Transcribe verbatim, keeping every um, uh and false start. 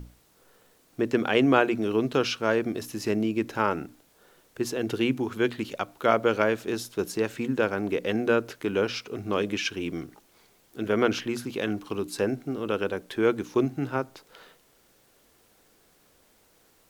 Mit dem einmaligen Runterschreiben ist es ja nie getan. Bis ein Drehbuch wirklich abgabereif ist, wird sehr viel daran geändert, gelöscht und neu geschrieben. Und wenn man schließlich einen Produzenten oder Redakteur gefunden hat,